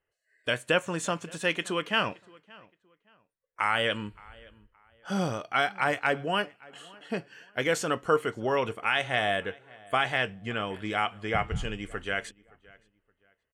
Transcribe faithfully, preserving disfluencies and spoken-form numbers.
That's definitely something to take into account. I am, I, I, I want, I guess in a perfect world, if I had, if I had, you know, the op, the opportunity for Jackson